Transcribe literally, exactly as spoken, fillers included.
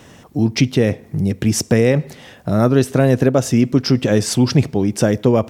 určite neprispeje. A na druhej strane treba si vypočuť aj slušných policajtov a